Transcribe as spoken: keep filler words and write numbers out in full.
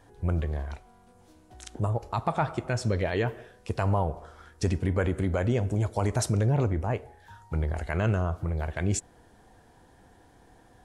mendengar. Mau, apakah kita sebagai ayah, kita mau jadi pribadi-pribadi yang punya kualitas mendengar lebih baik? Mendengarkan anak, mendengarkan istri.